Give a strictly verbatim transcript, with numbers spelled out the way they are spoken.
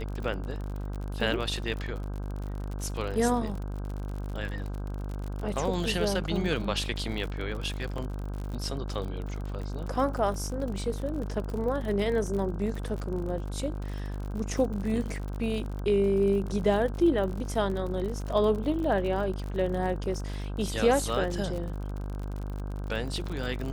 Ekli bende. Fenerbahçe'de yapıyor. Spor analizini. Aynen. Ay, ama onun dışında mesela bilmiyorum başka kim yapıyor ya, başka yapan insanı da tanımıyorum çok fazla. Kanka aslında bir şey söyleyeyim mi? Takımlar hani en azından büyük takımlar için bu çok büyük bir e, gider değil abi. Bir tane analist alabilirler ya ekiplerine herkes. İhtiyaç bence. Bence bu yaygın